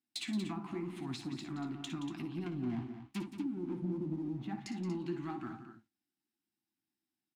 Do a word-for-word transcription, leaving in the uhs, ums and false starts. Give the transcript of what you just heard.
Turn-Buck reinforcement around the toe and heel area. The fluid is made of an injected molded rubber.